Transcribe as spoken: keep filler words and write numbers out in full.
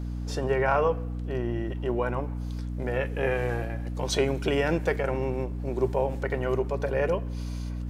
Recién llegado y, y bueno, me, eh, conseguí un cliente que era un, un, grupo, un pequeño grupo hotelero